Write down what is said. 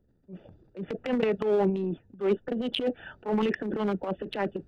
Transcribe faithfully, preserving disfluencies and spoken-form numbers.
în septembrie două mii doisprezece, Promolix împreună cu Asociația